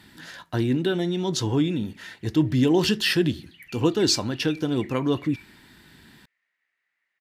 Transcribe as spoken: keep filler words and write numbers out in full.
A jinde není moc hojný. Je to bělořit šedý. Tohle je sameček, ten je opravdu takový